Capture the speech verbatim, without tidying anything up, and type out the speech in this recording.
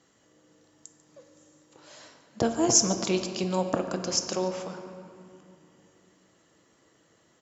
давай смотреть кино про катастрофы